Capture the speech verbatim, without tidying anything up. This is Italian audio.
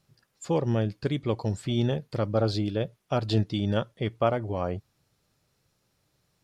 Forma il triplo confine tra Brasile, Argentina e Paraguay.